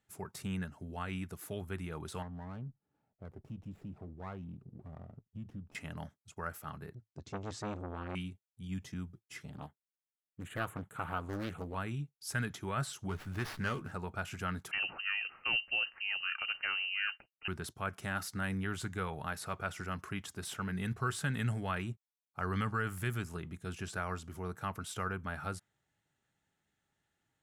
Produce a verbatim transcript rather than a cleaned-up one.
fourteen in Hawaii. The full video is online at the T G C Hawaii uh, YouTube channel is where I found it. The T G C Hawaii YouTube channel. Michelle from Kahului, Hawaii, sent it to us with this note. Hello, Pastor John and Tony. For this podcast nine years ago, I saw Pastor John preach this sermon in person in Hawaii. I remember it vividly because just hours before the conference started, my husband